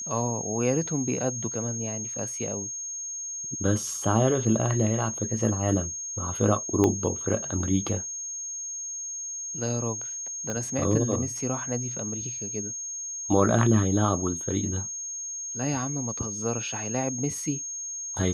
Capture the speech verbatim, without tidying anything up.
اه، ويا ريتهم بيأدوا كمان يعني في آسيا أوي. بس عارف الأهلي هيلعب في كأس العالم مع فرق أوروبا وفرق أمريكا. لا يا راجل، ده أنا سمعت اللي اه، ميسي راح نادي في أمريكا كده. ما هو الأهلي هيلعبوا الفريق ده. لا يا عم ما تهزرش، هيلاعب ميسي؟